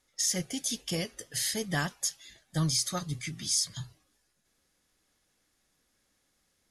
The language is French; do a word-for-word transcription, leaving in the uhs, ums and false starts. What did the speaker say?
Cette étiquette fait date dans l'histoire du cubisme.